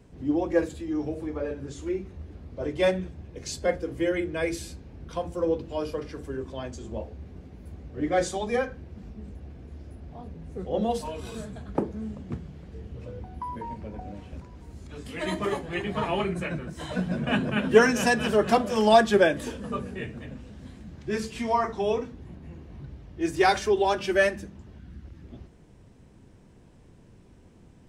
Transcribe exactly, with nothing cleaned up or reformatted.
We will get it to you hopefully by the end of this week. But again, expect a very nice, comfortable deposit structure for your clients as well. Are you guys sold yet? Almost? Almost. Waiting for the connection. Just waiting for, waiting for our incentives. Your incentives are come to the launch event. Okay. This Q R code is the actual launch event.